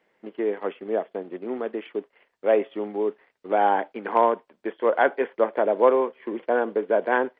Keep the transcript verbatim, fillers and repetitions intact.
اینی که هاشمی رفسنجانی اومده شد رئیس جمهور و اینها به سرعت اصلاح طلبها رو شروع کردن به زدن